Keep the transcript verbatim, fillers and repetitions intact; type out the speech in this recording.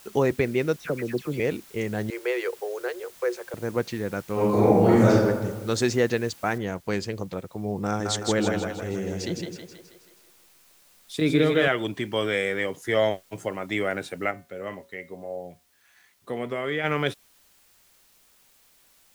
o dependiendo también de tu nivel, en año y medio o un año puedes sacarte el bachillerato muy fácilmente. No sé si allá en España puedes encontrar como una escuela eh, así. Sí, sí, sí. Sí, creo sí, que hay algún tipo de, de opción formativa en ese plan, pero vamos, que como, como todavía no me